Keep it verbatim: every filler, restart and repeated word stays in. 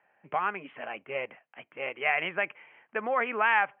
Bonnie said, I did. I did. Yeah. And he's like, the more he laughed,